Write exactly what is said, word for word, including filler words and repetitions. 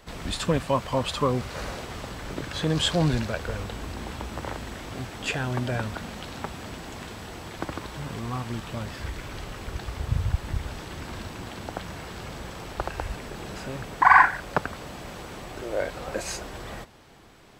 It's twenty-five past twelve. See them swans in the background, all chowing down. What a lovely place. See? Very nice.